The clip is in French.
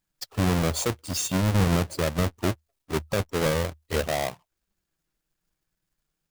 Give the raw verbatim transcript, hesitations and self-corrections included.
Mais mon scepticisme en matière d'impôts n'est pas temporaire et rare.